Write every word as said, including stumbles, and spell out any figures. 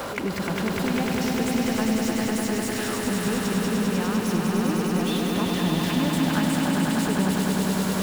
Literaturprojekt des Niederrhein-Westfalen und wird in diesem Jahr sowohl in der Stadthalle Viersen als auch